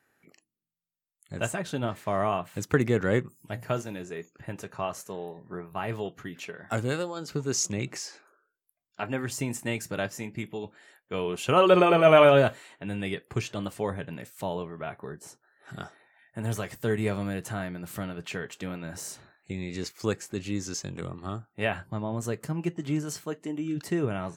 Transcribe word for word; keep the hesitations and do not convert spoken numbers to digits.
That's, That's actually not far off. It's pretty good, right? My cousin is a Pentecostal revival preacher. Are they the ones with the snakes? I've never seen snakes, but I've seen people go, and then they get pushed on the forehead and they fall over backwards. Huh. And there's like thirty of them at a time in the front of the church doing this. And he just flicks the Jesus into him, huh? Yeah. My mom was like, come get the Jesus flicked into you too. And I was